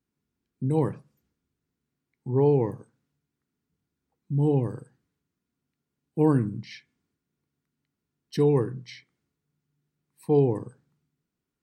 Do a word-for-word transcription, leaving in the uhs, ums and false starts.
north, roar, more, orange, George, four,